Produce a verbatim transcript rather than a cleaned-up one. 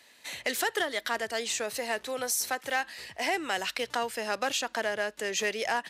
الفترة اللي قاعدة تعيش فيها تونس فترة هامة الحقيقة وفيها برشا قرارات جريئة